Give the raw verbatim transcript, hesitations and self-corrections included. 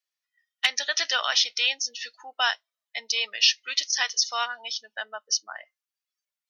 Ein Drittel der Orchideen sind für Kuba endemisch, Blütezeit ist vorrangig November bis Mai.